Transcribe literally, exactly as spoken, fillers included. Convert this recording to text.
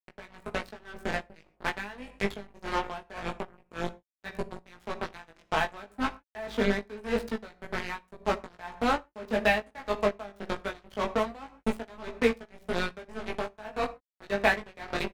és a elsőnek közés csütörtökön játszunk hatodával, hogyha tetszik, akkor tartsatok velünk Sopronban, hiszen ahogy Péter is fölöltve bizonyítottátok, hogy akár idegenbeli